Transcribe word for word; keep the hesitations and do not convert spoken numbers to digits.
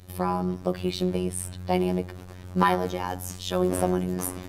from location-based dynamic mileage ads showing someone who's